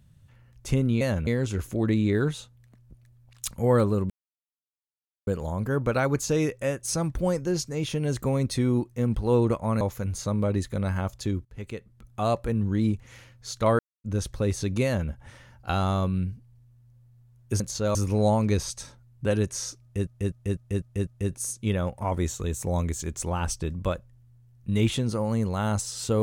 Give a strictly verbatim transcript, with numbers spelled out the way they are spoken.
ten years or forty years, or a little bit longer. But I would say at some point this nation is going to implode on itself, and somebody's going to have to pick it up and restart this place again. Um, it's the longest that it's it it, it it it it's you know obviously it's the longest it's lasted, but nations only last so